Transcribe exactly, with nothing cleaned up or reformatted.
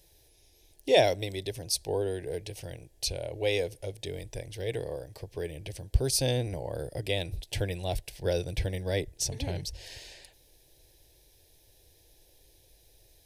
Yeah, maybe a different sport or a different uh, way of, of doing things, right? Or, or incorporating a different person, or again, turning left rather than turning right sometimes. Mm-hmm.